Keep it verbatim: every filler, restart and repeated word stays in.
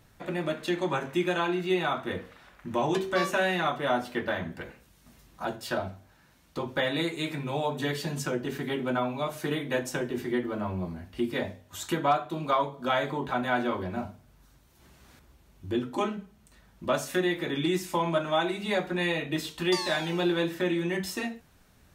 अपने बच्चे को भर्ती करा लीजिए यहाँ पे, बहुत पैसा है यहाँ पे आज के टाइम पे। अच्छा, तो पहले एक नो ऑब्जेक्शन सर्टिफिकेट बनाऊंगा, फिर एक डेथ सर्टिफिकेट बनाऊंगा मैं, ठीक है? उसके बाद तुम गाँव गाय को उठाने आ जाओगे ना? बिल्कुल, बस फिर एक रिलीज फॉर्म बनवा लीजिए अपने डिस्ट्रिक्ट एनिमल वेलफेयर यूनिट से।